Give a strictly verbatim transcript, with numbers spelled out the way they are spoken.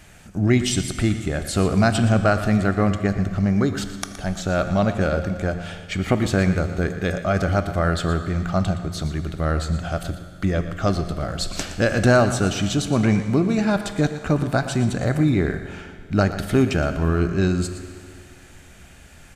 reached its peak yet. So imagine how bad things are going to get in the coming weeks. Thanks, uh, Monica. I think uh, she was probably saying that they, they either had the virus or have been in contact with somebody with the virus and have to be out because of the virus. Uh, Adele says she's just wondering, will we have to get COVID vaccines every year, like the flu jab, or is